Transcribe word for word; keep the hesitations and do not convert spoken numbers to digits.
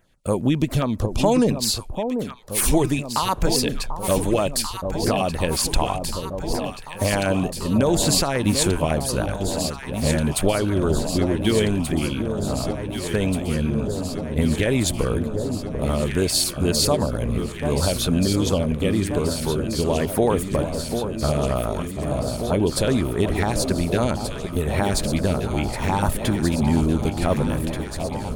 Uh, we become proponents for the opposite of what God has taught. And no society survives that. And it's why we were we were doing the uh, thing in in Gettysburg uh, this this summer. And we'll have some news on Gettysburg for July fourth. But uh, uh, I will tell you, it has to be done. It has to be done. We have to renew the covenant.